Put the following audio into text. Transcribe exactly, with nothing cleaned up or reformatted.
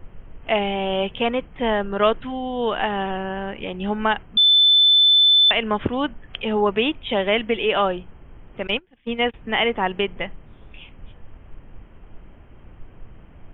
آه كانت آه، مراته، آه يعني هما المفروض هو بيت شغال بالاي اي. تمام، في ناس نقلت على البيت ده.